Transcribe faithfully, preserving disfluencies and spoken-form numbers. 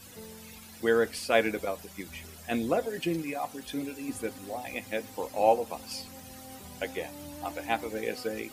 We're excited about the future and leveraging the opportunities that lie ahead for all of us. Again, on behalf of A S A,